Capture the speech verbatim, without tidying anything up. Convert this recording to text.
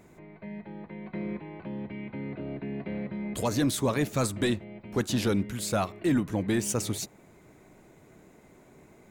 Troisième soirée, phase B. Poitiers Jeunes, Pulsar et le plan B s'associent.